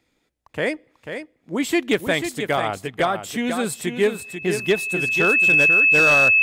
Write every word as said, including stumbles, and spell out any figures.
Okay? Okay? We should give we thanks should to give God, thanks that God, God chooses, God chooses to give to His gifts to the church, to the and that church, there are